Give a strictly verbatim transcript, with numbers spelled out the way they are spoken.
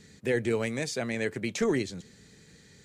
they're doing this. I mean, there could be two reasons.